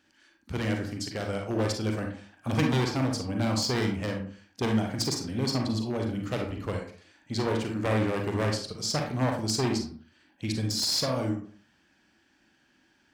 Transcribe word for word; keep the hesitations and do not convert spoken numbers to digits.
putting everything together, always delivering. And I think Lewis Hamilton, we're now seeing him doing that consistently. Lewis Hamilton's always been incredibly quick. He's always driven very, very good races. But the second half of the season, he's been so